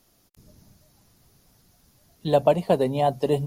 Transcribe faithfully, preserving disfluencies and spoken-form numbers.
La pareja tenía tres